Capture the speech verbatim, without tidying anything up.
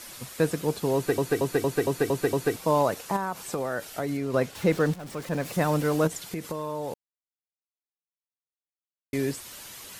physical tools that, that, that, that, that, that, that call like apps, or are you like paper and pencil kind of calendar list people? Use